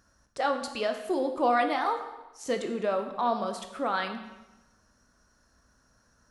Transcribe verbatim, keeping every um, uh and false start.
"Don't be a fool, Coronel," said Udo, almost crying.